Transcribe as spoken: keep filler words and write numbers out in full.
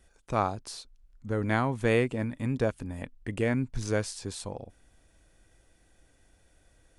Thoughts, though now vague and indefinite, again possessed his soul.